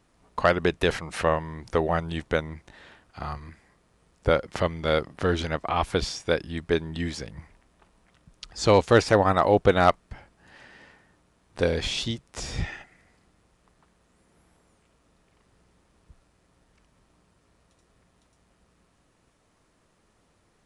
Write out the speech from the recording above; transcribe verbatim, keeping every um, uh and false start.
quite a bit different from the one you've been, um, the from the version of Office that you've been using. So first I want to open up the sheet.